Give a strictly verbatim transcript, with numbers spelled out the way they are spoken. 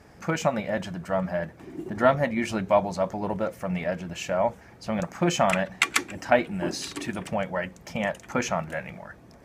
push on the edge of the drum head. The drum head usually bubbles up a little bit from the edge of the shell, so I'm going to push on it and tighten this to the point where I can't push on it anymore.